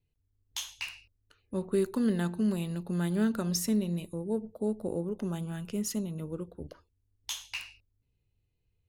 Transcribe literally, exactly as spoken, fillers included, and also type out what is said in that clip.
Okw'ikumi na kumwe nikumanywa nka Museenene oba obukooko obukumanywa nk'enseenene burikugwa.